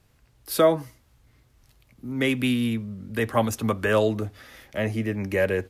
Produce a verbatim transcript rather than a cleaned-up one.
So maybe they promised him a build and he didn't get it.